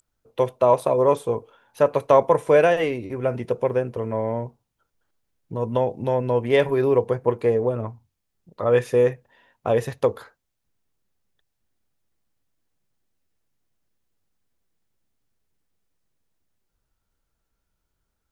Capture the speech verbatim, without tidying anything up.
tostado sabroso. O sea, tostado por fuera y, y blandito por dentro, no, no, no, no, no viejo y duro, pues porque, bueno, a veces, a veces toca.